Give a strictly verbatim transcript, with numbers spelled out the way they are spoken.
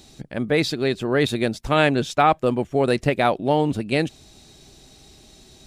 And basically, it's a race against time to stop them before they take out loans against you.